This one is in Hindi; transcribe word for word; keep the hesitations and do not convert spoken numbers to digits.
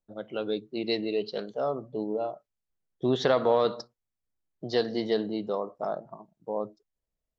मतलब एक धीरे धीरे चलता है और दूसरा दूसरा बहुत जल्दी जल्दी दौड़ता है। हाँ, बहुत